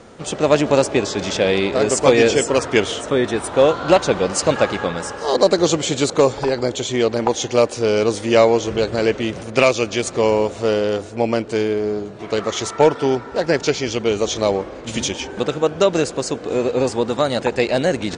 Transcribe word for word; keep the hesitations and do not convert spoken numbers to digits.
Przeprowadził po raz pierwszy dzisiaj tak, swoje, dzisiaj po raz pierwszy. swoje dziecko. Dlaczego? Skąd taki pomysł? No, dlatego, żeby się dziecko jak najwcześniej od najmłodszych lat rozwijało, żeby jak najlepiej wdrażać dziecko w, w momenty tutaj właśnie sportu, jak najwcześniej, żeby zaczynało ćwiczyć. Bo to chyba dobry sposób rozładowania tej, tej energii